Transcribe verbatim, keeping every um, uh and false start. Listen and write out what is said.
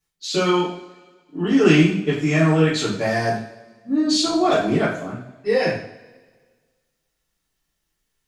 So, really, if the analytics are bad, eh, so what? We have fun. Yeah.